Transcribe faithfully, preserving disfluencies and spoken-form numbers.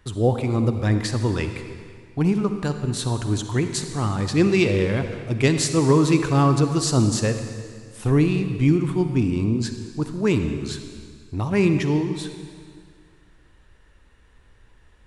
was walking on the banks of a lake when he looked up and saw to his great surprise, in the air, against the rosy clouds of the sunset, three beautiful beings with wings, not angels,